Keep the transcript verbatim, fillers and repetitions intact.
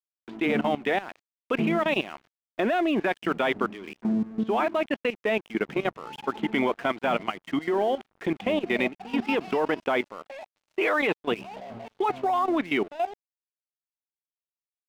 stay-at-home dad. But here I am, and that means extra diaper duty. So I'd like to say thank you to Pampers for keeping what comes out of my two-year-old contained in an easy absorbent diaper. Seriously, what's wrong with you?